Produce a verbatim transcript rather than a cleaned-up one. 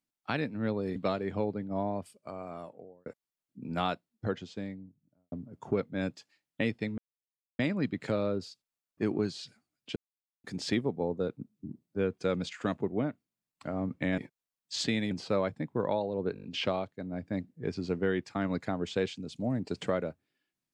I didn't really anybody holding off uh, or not purchasing um, equipment, anything, mainly because it was just conceivable that that uh, Mister Trump would win. Um, and seeing it, so I think we're all a little bit in shock, and I think this is a very timely conversation this morning to try to